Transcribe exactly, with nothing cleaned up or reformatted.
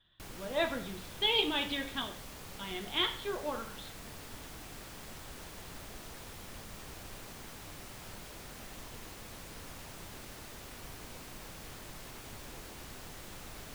Whatever you say, my dear Count, I am at your orders.